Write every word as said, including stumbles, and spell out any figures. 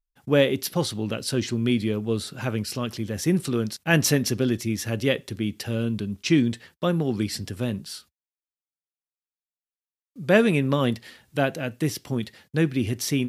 where it's possible that social media was having slightly less influence and sensibilities had yet to be turned and tuned by more recent events. Bearing in mind that at this point nobody had seen